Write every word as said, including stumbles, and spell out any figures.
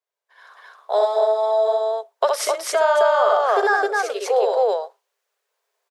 어, 어 진짜 흔한 음식이고